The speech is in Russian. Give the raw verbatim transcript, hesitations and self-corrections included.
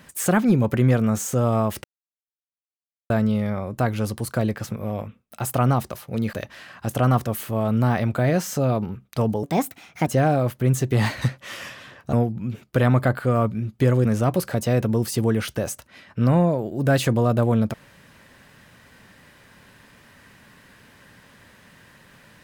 Сравнимо примерно с в они также запускали космо... астронавтов, у них астронавтов на эм ка эс, то был тест, хотя, в принципе, ну, прямо как первый запуск, хотя это был всего лишь тест. Но удача была довольно